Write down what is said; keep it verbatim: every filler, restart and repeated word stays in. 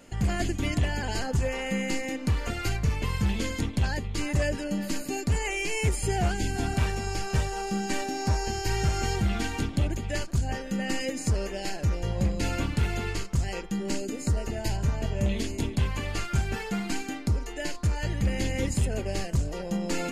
ad bilaabeen ad tiradu fogayso murtaqalayso raado qayrkoodu sagaaray murtaqalayso raado